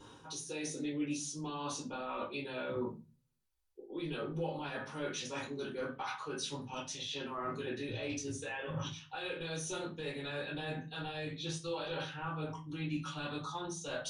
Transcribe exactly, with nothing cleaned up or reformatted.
to say something really smart about, you know, you know, what my approach is. Like, I'm going to go backwards from partition, or I'm going to do A to Z, or I don't know, something. And I, and I, and I just thought, I don't have a really clever concept.